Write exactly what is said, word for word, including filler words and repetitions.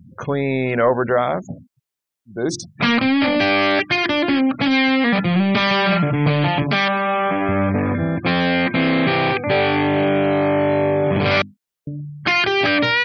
clean overdrive, boost.